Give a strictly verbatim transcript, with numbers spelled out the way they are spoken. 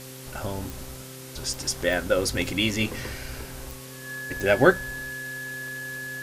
home. Just disband those, make it easy. Did that work?